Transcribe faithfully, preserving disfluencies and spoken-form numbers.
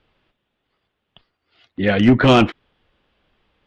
Yeah, UConn